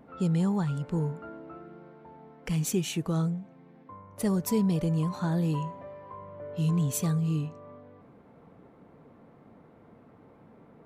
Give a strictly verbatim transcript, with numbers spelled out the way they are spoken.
也没有晚一步。感谢时光，在我最美的年华里与你相遇。